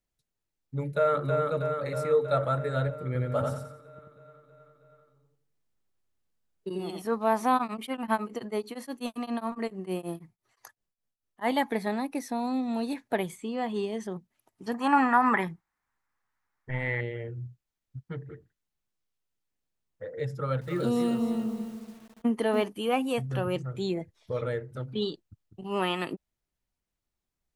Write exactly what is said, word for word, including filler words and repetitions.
Nunca, nunca he sido capaz de dar el primer paso. Y eso pasa mucho en los ámbitos, de hecho eso tiene nombre de, ay, las personas que son muy expresivas y eso, eso tiene un nombre. Eh, extrovertidos. In- Introvertidas y extrovertidas. Correcto. Sí, bueno,